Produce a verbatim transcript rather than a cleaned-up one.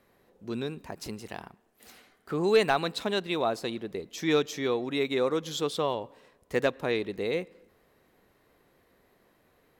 문은 닫힌지라. 그 후에 남은 처녀들이 와서 이르되 주여 주여 우리에게 열어주소서. 대답하여 이르되